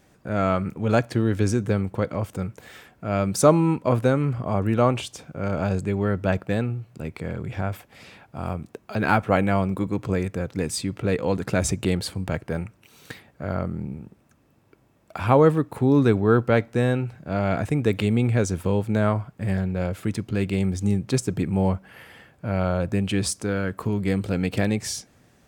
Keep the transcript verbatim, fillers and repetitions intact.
Um, we like to revisit them quite often. Um, some of them are relaunched uh, as they were back then. Like uh, we have um, an app right now on Google Play that lets you play all the classic games from back then. Um, however cool they were back then, uh, I think that gaming has evolved now, and uh, free-to-play games need just a bit more uh, than just uh, cool gameplay mechanics.